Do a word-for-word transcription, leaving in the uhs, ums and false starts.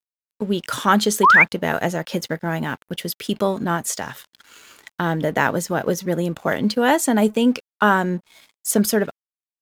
we consciously talked about as our kids were growing up, which was people, not stuff. Um, that that was what was really important to us. And I think um, some sort of